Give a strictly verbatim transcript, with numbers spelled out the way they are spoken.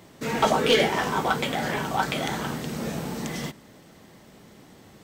I'll walk it out, I'll walk it out, I'll walk it out.